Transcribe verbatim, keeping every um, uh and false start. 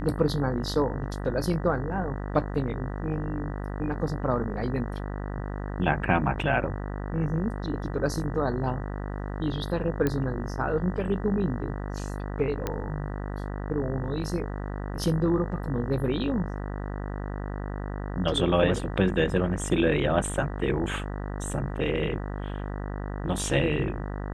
lo personalizó, le quitó el asiento al lado para tener un- una cosa para dormir ahí dentro. La cama, claro. Ujú, le quitó el asiento al lado. Y eso está repersonalizado, es un carrito humilde. Pero, pero uno dice, siendo Europa como es de frío, No solo solo comer. eso, pues debe ser un estilo de vida bastante, uff, bastante, no sé,